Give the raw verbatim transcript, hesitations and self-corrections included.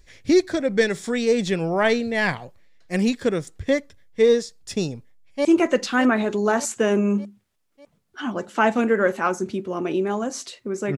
He could have been a free agent right now, and he could have picked his team. I think at the time I had less than, I don't know, like five hundred or one thousand people on my email list. It was like